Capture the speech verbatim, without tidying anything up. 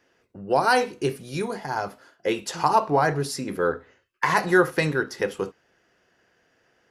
Why, if you have a top wide receiver at your fingertips with